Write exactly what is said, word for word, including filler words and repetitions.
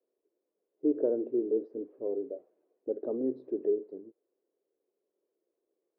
He currently lives in Florida but commutes to Dayton.